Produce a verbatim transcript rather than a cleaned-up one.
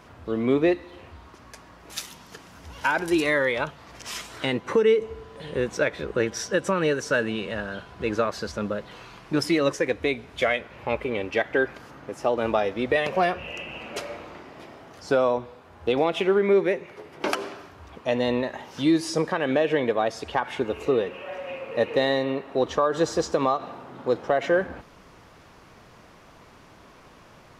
remove it out of the area and put it, it's actually, it's, it's on the other side of the, uh, the exhaust system, but you'll see it looks like a big giant honking injector. It's held in by a V-band clamp. So they want you to remove it and then use some kind of measuring device to capture the fluid. It then will charge the system up with pressure.